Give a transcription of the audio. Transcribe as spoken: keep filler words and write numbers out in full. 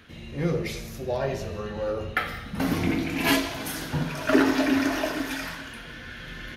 You know, there's flies everywhere.